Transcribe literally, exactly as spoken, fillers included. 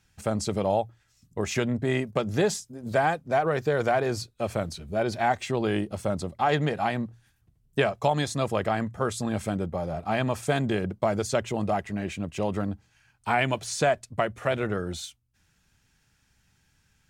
offensive at all, or shouldn't be. But this, that, that right there, that is offensive. That is actually offensive. I admit, I am, yeah, call me a snowflake. I am personally offended by that. I am offended by the sexual indoctrination of children. I am upset by predators